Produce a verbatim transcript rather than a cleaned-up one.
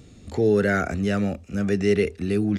Ancora andiamo a vedere le ultime